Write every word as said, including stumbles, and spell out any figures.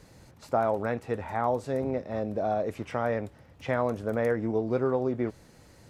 style rented housing, and uh, if you try and challenge the mayor, you will literally be